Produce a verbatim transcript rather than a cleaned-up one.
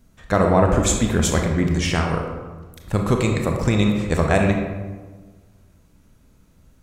Got a waterproof speaker so I can read in the shower. If I'm cooking, if I'm cleaning, if I'm editing.